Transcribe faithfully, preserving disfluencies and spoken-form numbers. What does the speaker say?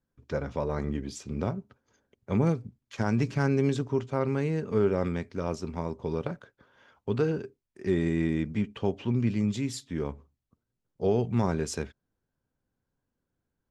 falan gibisinden. Ama kendi kendimizi kurtarmayı öğrenmek lazım halk olarak. O da e, bir toplum bilinci istiyor. O maalesef